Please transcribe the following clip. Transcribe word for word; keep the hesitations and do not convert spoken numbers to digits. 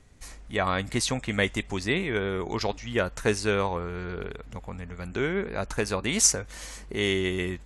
il y a une question qui m'a été posée euh, aujourd'hui à treize heures, euh, donc on est le vingt-deux, à treize heures dix, et